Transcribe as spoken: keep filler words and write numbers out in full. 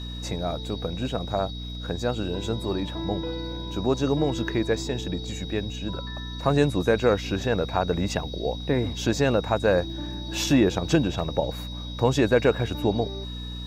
情啊，就本质上它很像是人生做的一场梦嘛，只不过这个梦是可以在现实里继续编织的。汤显祖在这儿实现了他的理想国，对，实现了他在事业上、政治上的抱负，同时也在这儿开始做梦。